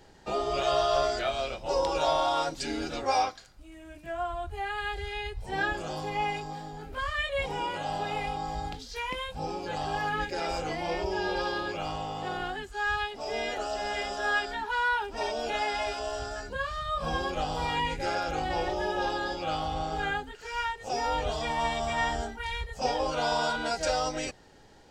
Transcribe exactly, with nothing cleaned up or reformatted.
Hold on, gotta hold on to the rock. You know that it doesn't take a mighty earthquake to shake the clouds. You gotta hold on. Cause life is strange like a hurricane. Hold on, you gotta hold on. Well, the ground is gonna shake and the wind is gonna blow. Hold on, now tell me.